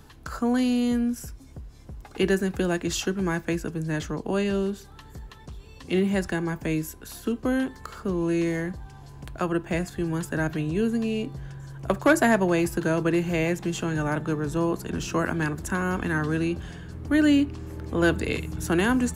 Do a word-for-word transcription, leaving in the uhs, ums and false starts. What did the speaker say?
cleanse. It doesn't feel like it's stripping my face of its natural oils. And it has got my face super clear over the past few months that I've been using it. Of course, I have a ways to go, but it has been showing a lot of good results in a short amount of time, and I really, really loved it. So now I'm just